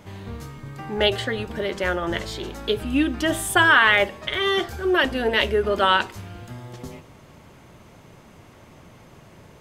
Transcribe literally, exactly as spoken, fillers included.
make sure you put it down on that sheet. If you decide, eh, I'm not doing that Google Doc,